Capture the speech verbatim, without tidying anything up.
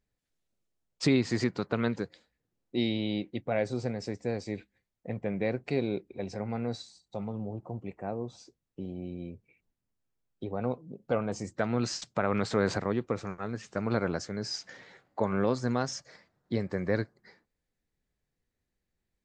Sí, sí, sí, totalmente. Y, y para eso se necesita decir, entender que el, el ser humano es, somos muy complicados y, y bueno, pero necesitamos, para nuestro desarrollo personal, necesitamos las relaciones con los demás y entender